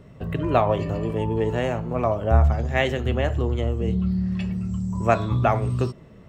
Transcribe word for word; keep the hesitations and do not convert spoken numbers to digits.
Kính lòi nè quý vị, quý vị thấy không? Nó lòi ra khoảng hai xăng ti mét luôn nha quý vị. Vành đồng cực